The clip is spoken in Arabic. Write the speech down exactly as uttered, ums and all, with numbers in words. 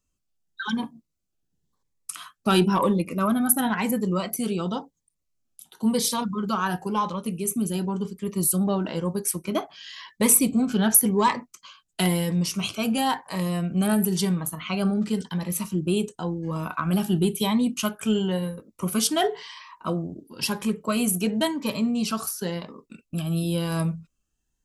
انا طيب هقول لك، لو انا مثلا عايزه دلوقتي رياضه تكون بتشتغل برضو على كل عضلات الجسم، زي برضو فكره الزومبا والايروبكس وكده، بس يكون في نفس الوقت آه، مش محتاجه آه، ان انا انزل جيم مثلا، حاجه ممكن امارسها في البيت او آه، اعملها في البيت يعني بشكل بروفيشنال او شكل كويس جدا، كاني شخص آه، يعني